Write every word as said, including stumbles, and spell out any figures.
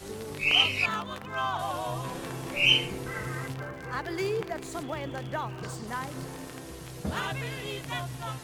I believe that somewhere in the darkest night, I believe that